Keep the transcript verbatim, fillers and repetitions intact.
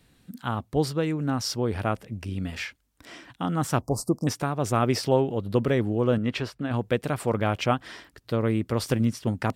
a pozve ju na svoj hrad Gímeš. Anna sa postupne stáva závislou od dobrej vôle nečestného Petra Forgáča, ktorý prostredníctvom